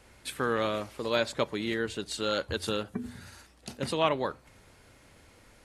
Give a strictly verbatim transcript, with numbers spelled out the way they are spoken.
For uh, for the last couple of years, it's uh, it's a it's a lot of work.